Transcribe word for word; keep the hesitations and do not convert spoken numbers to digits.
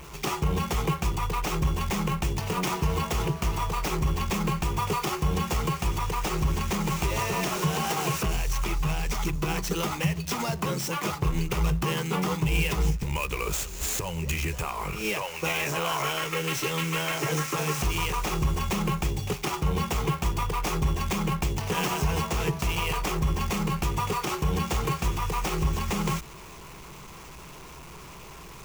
Ela mete uma dança com a bunda batendo palminha. Módulos, som digital. E vai rolando no chão na raspadinha. Na raspadinha.